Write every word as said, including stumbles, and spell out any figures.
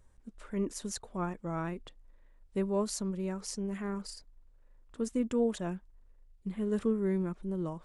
The prince was quite right. There was somebody else in the house. It was their daughter, in her little room up in the loft.